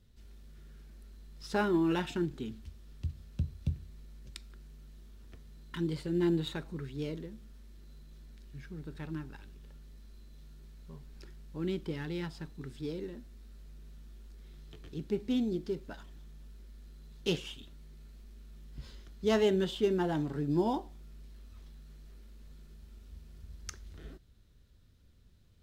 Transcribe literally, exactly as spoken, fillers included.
Ça, on l'a chanté. En descendant de sa courvielle, jour de carnaval. Bon. On était allé à sa courvielle et Pépé n'y était pas. Et si. Il y avait monsieur et madame Rumeau,